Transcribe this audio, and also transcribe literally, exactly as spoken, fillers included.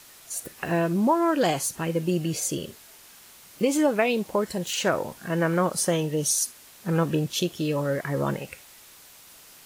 uh, more or less by the B B C. This is a very important show, and I'm not saying this, I'm not being cheeky or ironic.